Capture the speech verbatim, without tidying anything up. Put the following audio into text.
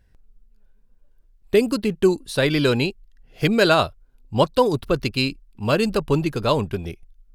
తెంకుతిట్టు శైలిలోని హిమ్మెల మొత్తం ఉత్పత్తికి మరింత పొందికగా ఉంటుంది.